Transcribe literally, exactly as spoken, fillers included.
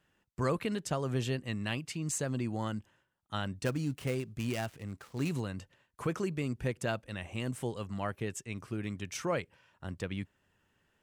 broke into television in nineteen seventy-one on W K B F in Cleveland, quickly being picked up in a handful of markets, including Detroit on W.